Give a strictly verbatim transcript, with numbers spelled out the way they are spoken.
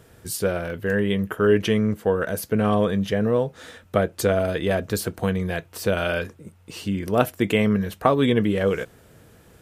is uh, very encouraging for Espinal in general, but uh, yeah, disappointing that uh, he left the game and is probably going to be out